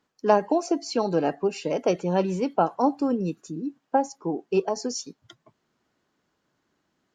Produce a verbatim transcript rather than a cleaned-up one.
La conception de la pochette a été réalisée par Antonietti, Pasco et associés.